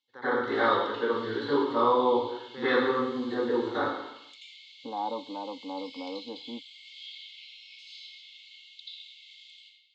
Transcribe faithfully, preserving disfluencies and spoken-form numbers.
está retirado, pero me hubiese gustado verlo en un mundial debutar. Claro, claro, claro, claro que sí.